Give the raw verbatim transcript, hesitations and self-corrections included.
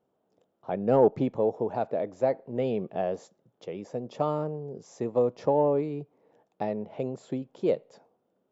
I know people who have the exact name as Jason Chan, Siva Choi, and Heng Swee Keat.